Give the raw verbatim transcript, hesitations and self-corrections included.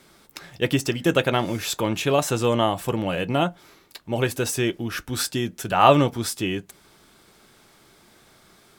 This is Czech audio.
Jak jistě víte, tak nám už skončila sezóna Formule jedna. Mohli jste si už pustit, dávno pustit